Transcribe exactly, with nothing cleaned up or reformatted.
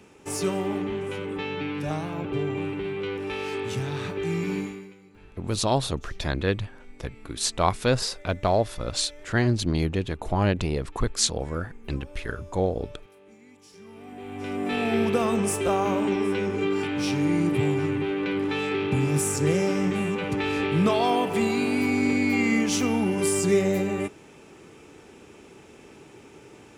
It was also pretended that Gustavus Adolphus transmuted a quantity of quicksilver into pure gold.